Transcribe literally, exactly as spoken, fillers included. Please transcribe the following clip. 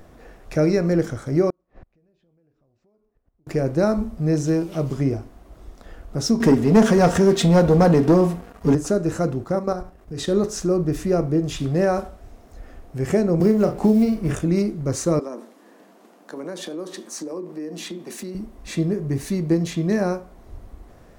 כאריה מלך החיות, כנשר מלך העופות, וכאדם נזר הבריאה. פסוק ה' והנה חיה אחרת שנייה דומה לדוב, ולצד אחד הוקמה, ושלוש צלעות בפיה בין שיניה, וכן אומרים לה קומי אכלי בשר רב. הכוונה שלוש צלעות בפי, בפי בין שיניה,